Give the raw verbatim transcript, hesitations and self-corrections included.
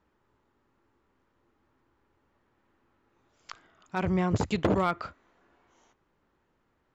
армянский дурак